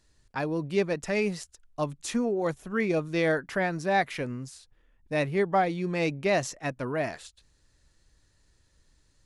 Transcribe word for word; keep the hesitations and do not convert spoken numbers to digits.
I will give a taste of two or three of their transactions, that hereby you may guess at the rest.